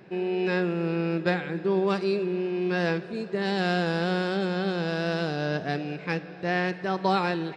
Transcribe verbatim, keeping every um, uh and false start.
بعد وإما فداء حتى تضع